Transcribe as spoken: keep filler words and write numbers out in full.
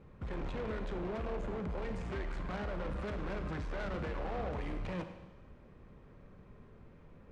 Can tune into one oh four point six Planet F M every Saturday all you can.